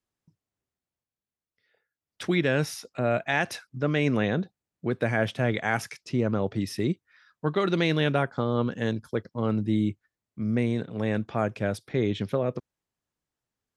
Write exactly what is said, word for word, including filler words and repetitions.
tweet us uh, at the mainland with the hashtag ask T M L P C, or go to the mainland dot com and click on the Mainland podcast page and fill out the